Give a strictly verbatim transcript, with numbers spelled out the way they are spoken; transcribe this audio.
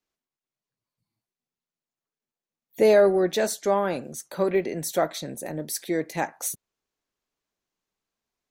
There were just drawings, coded instructions, and obscure text.